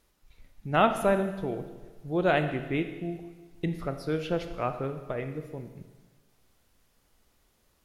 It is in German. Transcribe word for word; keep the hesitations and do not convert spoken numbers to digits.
Nach seinem Tod wurde ein Gebetbuch in französischer Sprache bei ihm gefunden.